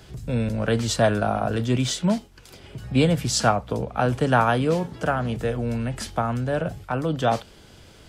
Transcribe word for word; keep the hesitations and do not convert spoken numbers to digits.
un reggisella leggerissimo, viene fissato al telaio tramite un expander alloggiato